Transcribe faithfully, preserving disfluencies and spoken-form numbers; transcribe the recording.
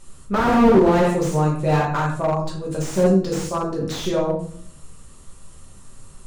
My whole life was like that, I thought, with a sudden despondent chill.